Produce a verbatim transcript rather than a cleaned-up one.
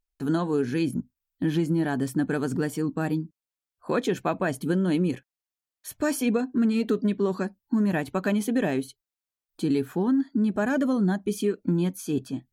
в новую жизнь», — жизнерадостно провозгласил парень. «Хочешь попасть в иной мир?» «Спасибо, мне и тут неплохо. Умирать пока не собираюсь». Телефон не порадовал надписью «Нет сети».